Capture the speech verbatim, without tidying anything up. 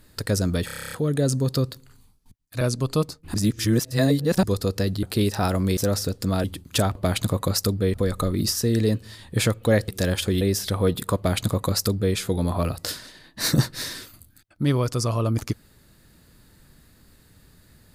a kezembe egy horgászbotot, Rezbotot? Egy botot egy két-három méter, azt vettem már egy csápásnak akasztok be, és folyak a víz szélén, és akkor egy terest, hogy részre, hogy kapásnak akasztok be, és fogom a halat. Mi volt az a hal, amit ki...